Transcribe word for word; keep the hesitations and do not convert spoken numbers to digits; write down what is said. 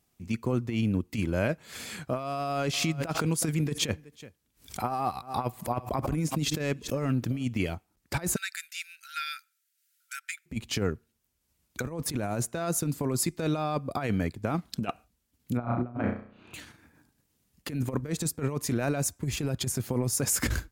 ridicol de inutile uh, și dacă nu se vinde ce? A, a, a, a prins niște earned media. Hai să ne gândim la the big picture. Roțile astea sunt folosite la iMac, da? Da. La, la Mac. Când vorbești despre roțile alea, spui și la ce se folosesc.